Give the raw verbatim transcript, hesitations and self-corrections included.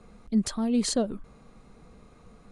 Entirely so.